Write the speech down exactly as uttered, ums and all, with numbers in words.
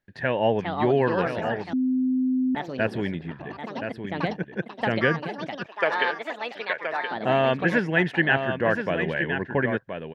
Tell all of Tell your all listeners. All of That's what, That's what we need you to do. That's what we need you to do. Sound good? Sounds good. This is Lamestream After Dark, by the way. Um, this is Lamestream After Dark, by the way. We're recording this, by the way.